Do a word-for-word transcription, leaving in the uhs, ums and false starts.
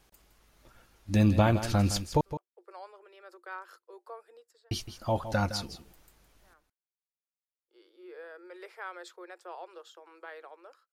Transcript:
Denn beim Transport op een andere manier met elkaar ook kan genieten. Zeg. Auch dazu. Ja. Je, je, mijn lichaam is gewoon net wel anders dan bij een ander.